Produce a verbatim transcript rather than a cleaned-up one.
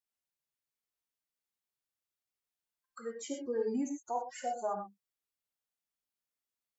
включи плейлист топ шазам